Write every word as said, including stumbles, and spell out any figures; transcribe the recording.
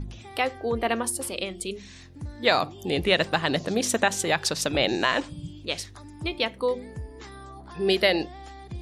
käy kuuntelemassa se ensin. Joo, niin tiedät vähän, että missä tässä jaksossa mennään. Jes, nyt jatkuu. Miten